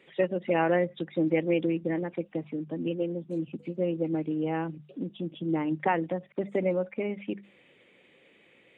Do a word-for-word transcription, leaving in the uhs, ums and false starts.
asociado a la destrucción de armero y gran afectación también en los municipios de Villa María, en Chinchiná, en Caldas, pues tenemos que decir